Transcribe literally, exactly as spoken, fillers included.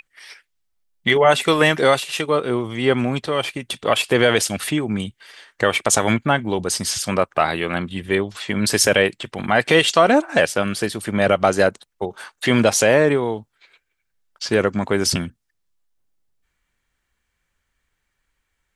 Eu acho que eu lembro, eu acho que chegou, eu via muito, eu acho que, tipo, eu acho que teve a versão filme, que eu acho que passava muito na Globo, assim, sessão da tarde. Eu lembro de ver o filme, não sei se era, tipo, mas que a história era essa. Eu não sei se o filme era baseado, tipo, filme da série ou se era alguma coisa assim.